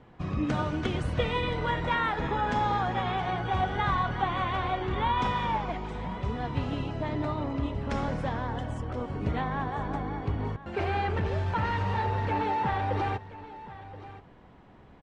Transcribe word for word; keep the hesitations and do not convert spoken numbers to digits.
Non distingue dal colore della pelle, una vita in ogni cosa scoprirà. Che mi fanno